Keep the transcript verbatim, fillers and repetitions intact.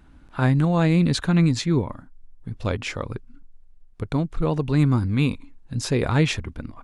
"I know I ain't as cunning as you are," replied Charlotte, "but don't put all the blame on me and say I should have been lucky.